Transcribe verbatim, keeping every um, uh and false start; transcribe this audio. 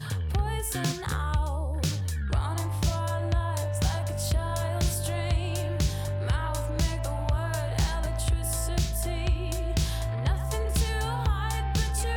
poison out, running for our lives like a child's dream. Mouth make the word electricity. Nothing to hide but you